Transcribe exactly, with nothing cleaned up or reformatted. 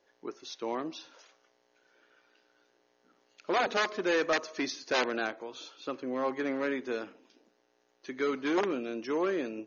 with the storms. I want to talk today about the Feast of Tabernacles, something we're all getting ready to to go do and enjoy and